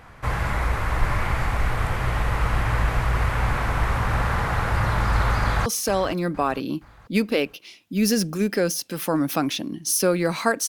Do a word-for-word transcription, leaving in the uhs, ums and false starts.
Cell in your body you pick uses glucose to perform a function, so your heart